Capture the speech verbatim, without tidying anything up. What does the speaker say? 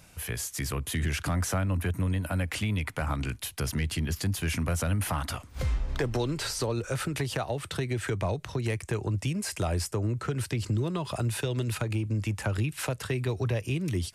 Fest, sie soll psychisch krank sein und wird nun in einer Klinik behandelt. Das Mädchen ist inzwischen bei seinem Vater. Der Bund soll öffentliche Aufträge für Bauprojekte und Dienstleistungen künftig nur noch an Firmen vergeben, die Tarifverträge oder ähnlich